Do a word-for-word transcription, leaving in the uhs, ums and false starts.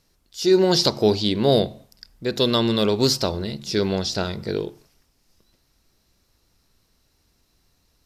注文したコーヒーもベトナムのロブスターをね、注文したんやけど、